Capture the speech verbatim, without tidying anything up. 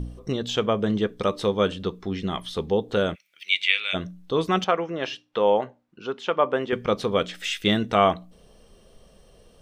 Nie trzeba będzie pracować do późna w sobotę, w niedzielę. To oznacza również to, że trzeba będzie pracować w święta,